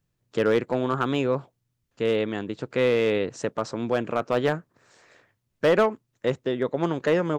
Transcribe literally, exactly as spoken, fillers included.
Quiero ir con unos amigos que me han dicho que se pasa un buen rato allá. Pero este, yo como nunca he ido, me